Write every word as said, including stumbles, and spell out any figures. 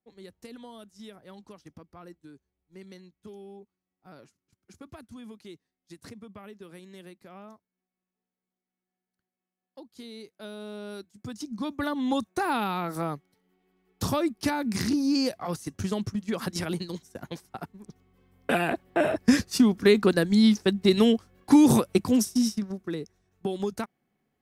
mais il y a tellement à dire. Et encore, je n'ai pas parlé de Memento. Euh, je, je peux pas tout évoquer. J'ai très peu parlé de Reine Reka. Ok. Euh, du petit gobelin motard. Troïka grillé. Oh, c'est de plus en plus dur à dire les noms, c'est infâme. S'il vous plaît, Konami, faites des noms courts et concis, s'il vous plaît. Bon, motard.